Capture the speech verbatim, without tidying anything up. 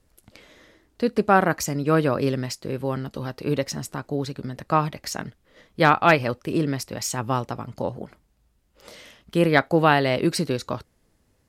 Tytti Parraksen jojo ilmestyi vuonna tuhatyhdeksänsataakuusikymmentäkahdeksan ja aiheutti ilmestyessään valtavan kohun. Kirja kuvailee yksityiskohtaisesti